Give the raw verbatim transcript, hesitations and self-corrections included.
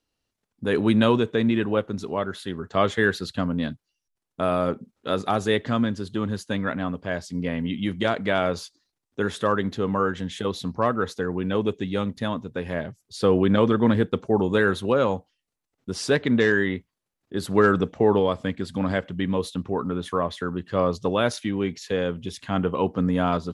They, we know that they needed weapons at wide receiver. Taj Harris is coming in. Uh, Isaiah Cummings is doing his thing right now in the passing game. You, you've got guys that are starting to emerge and show some progress there. We know that the young talent that they have. So we know they're going to hit the portal there as well. The secondary is where the portal, I think, is going to have to be most important to this roster, because the last few weeks have just kind of opened the eyes of